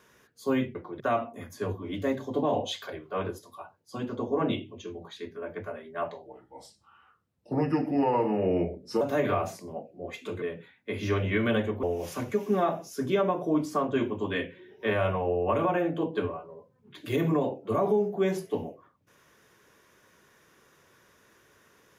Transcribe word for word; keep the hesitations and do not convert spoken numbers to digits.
そういった強く言いたい言葉をしっかり歌うですとか、そういったところにご注目していただけたらいいなと思います。この曲は、あの、ザ・タイガースのもうヒット曲で、非常に有名な曲を、作曲が杉山浩一さんということで、えー、あの、我々にとっては、あの、ゲームのドラゴンクエストの